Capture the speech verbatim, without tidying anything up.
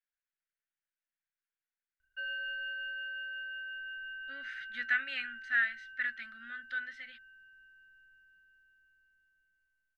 Uf, yo también, ¿sabes? Pero tengo un montón de series.